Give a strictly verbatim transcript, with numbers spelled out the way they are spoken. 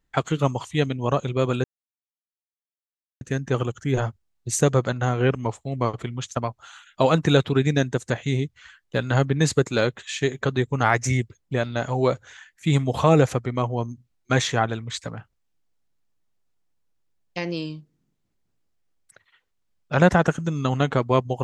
حقيقة مخفية من وراء الباب التي أنت أغلقتيها بسبب أنها غير مفهومة في المجتمع، أو أنت لا تريدين أن تفتحيه لأنها بالنسبة لك شيء قد يكون عجيب، لأن هو فيه مخالفة بما هو ماشي على المجتمع. يعني ألا تعتقد أن هناك أبواب مغلقة